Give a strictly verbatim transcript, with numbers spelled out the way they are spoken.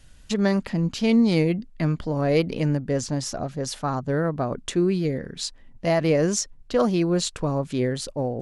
Benjamin continued employed in the business of his father about two years, that is, till he was twelve years old.